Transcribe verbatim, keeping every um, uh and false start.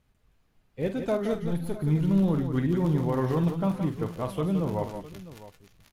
Это также относится к мирному урегулированию вооруженных конфликтов, особенно в Африке.